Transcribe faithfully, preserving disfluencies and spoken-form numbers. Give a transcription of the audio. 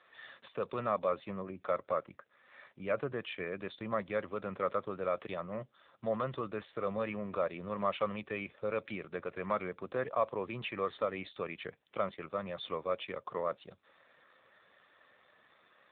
stăpâna bazinului carpatic. Iată de ce destui maghiari văd în tratatul de la Trianu momentul destrămării Ungariei, în urma așa numitei răpiri de către marile puteri a provinciilor sale istorice, Transilvania, Slovacia, Croația.